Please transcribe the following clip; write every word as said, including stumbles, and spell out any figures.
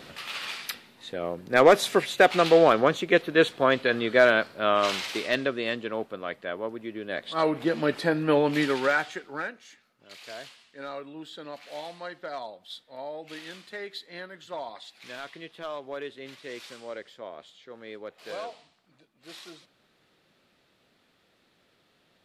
So now what's for step number one? Once you get to this point and you got a, um, the end of the engine open like that, what would you do next? I would get my ten millimeter ratchet wrench. Okay. And I would loosen up all my valves, all the intakes and exhaust. Now how can you tell what is intakes and what exhaust? Show me what the... Well, th this is...